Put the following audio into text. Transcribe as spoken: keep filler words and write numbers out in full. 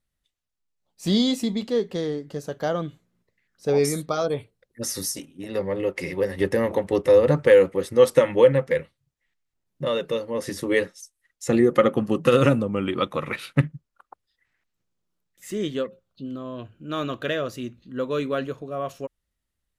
Sí, sí vi que, que, que sacaron. Se ve bien padre. Eso sí, y lo malo que, bueno, yo tengo computadora, pero pues no es tan buena, pero no, de todos modos, si se hubiera salido para computadora, no me lo iba a correr. Sí, yo no, no, no creo. Sí, luego igual yo jugaba Fortnite